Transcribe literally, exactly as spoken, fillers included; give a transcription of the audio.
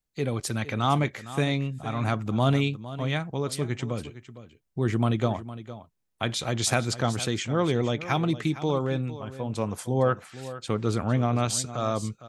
you know, it's an economic, it's an economic thing. thing. I don't have the money. Have the money. Oh yeah. Well, let's oh, yeah. look at your well, budget. Look at your budget. Where's your money going? Where's your money going? I just, I just had this conversation earlier. Like, how many people are in? My phone's on the floor, so it doesn't ring on us. Um,